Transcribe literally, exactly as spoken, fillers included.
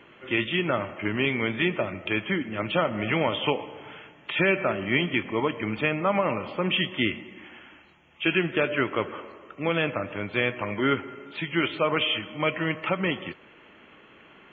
Gejina, Puming Wenzitan, Tetu, Yamcha, Mijua So, Chetan, Yungi, Goba, Jumsen, Naman, Samshiki, Chedim Jaju, Monan Tantunze, Tangu, Siju Sabashi, Madrin Tameki.